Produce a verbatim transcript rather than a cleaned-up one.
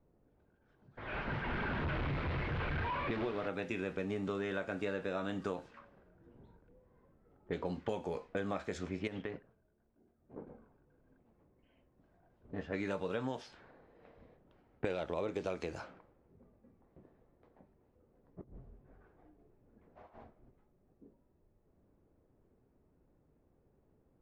Que vuelvo a repetir, dependiendo de la cantidad de pegamento, que con poco es más que suficiente. Enseguida podremos pegarlo, a ver qué tal queda.